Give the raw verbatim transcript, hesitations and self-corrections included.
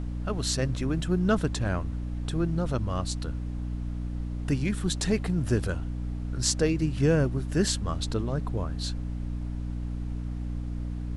I will send you into another town, to another master. The youth was taken thither, and stayed a year with this master likewise.